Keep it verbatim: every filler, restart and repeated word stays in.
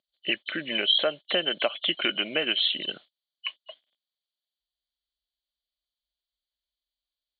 et plus d'une centaine d'articles de médecine.